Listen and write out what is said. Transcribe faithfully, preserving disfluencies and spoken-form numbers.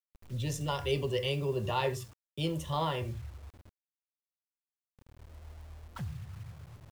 just not able to angle the dives in time.